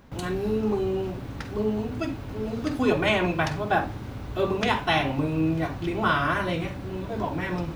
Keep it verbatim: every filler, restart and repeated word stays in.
งั้นมึงมึงไปมึงไปคุยกับแม่มึงไปว่าแบบเออมึงไม่อยากแต่งมึงอยากเลี้ยงหมาอะไรเงี้ยมึงไปบอกแม่มึง